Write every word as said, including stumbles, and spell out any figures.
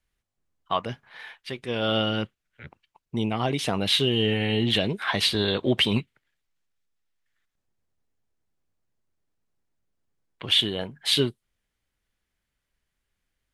好的，这个你脑海里想的是人还是物品？不是人，是